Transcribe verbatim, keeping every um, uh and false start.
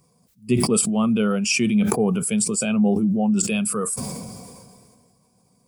dickless wonder and shooting a poor defenseless animal who wanders down for a... F-